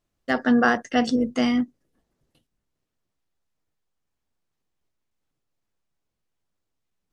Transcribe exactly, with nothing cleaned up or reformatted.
अपन बात कर लेते हैं।